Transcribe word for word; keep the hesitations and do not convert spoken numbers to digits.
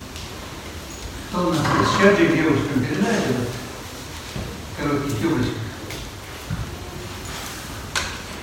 То у нас с каждой девушкой начинает этот короткий тюбочек.